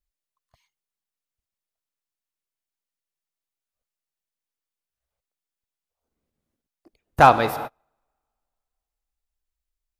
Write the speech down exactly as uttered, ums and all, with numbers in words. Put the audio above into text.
Tá, mas